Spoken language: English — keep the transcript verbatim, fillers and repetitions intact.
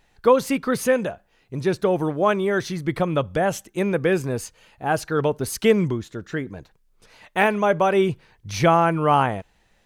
Go see Crescinda. In just over one year, she's become the best in the business. Ask her about the Skin Booster treatment. And my buddy, John Ryan.